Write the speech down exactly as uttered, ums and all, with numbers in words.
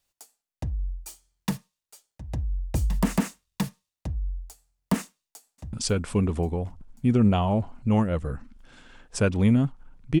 said Fundevogel. Neither now nor ever, said Lena. Be